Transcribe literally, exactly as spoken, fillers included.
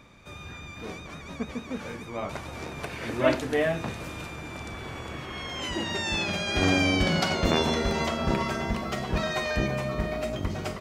Thanks a lot. You like the band?